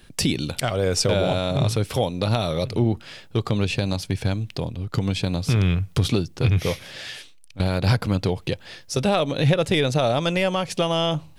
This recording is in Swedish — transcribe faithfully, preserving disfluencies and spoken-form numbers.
till. Ja, det är så bra. Mm. Alltså ifrån det här att oh, hur kommer det kännas vid femton? Hur kommer det kännas mm. på slutet? Mm. Och, uh, det här kommer jag inte orka. Så det här hela tiden så här, ja, men ner med axlarna,